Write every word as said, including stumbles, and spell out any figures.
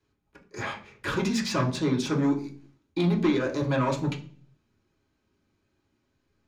kritisk samtale, som jo indebærer, at man også må